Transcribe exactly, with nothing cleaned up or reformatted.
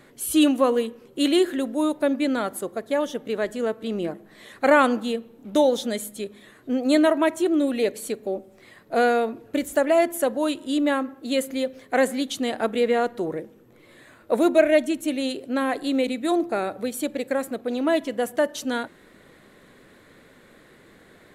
символы или их любую комбинацию, как я уже приводила пример, ранги, должности, ненормативную лексику, представляет собой имя, если различные аббревиатуры. Выбор родителей на имя ребенка, вы все прекрасно понимаете, достаточно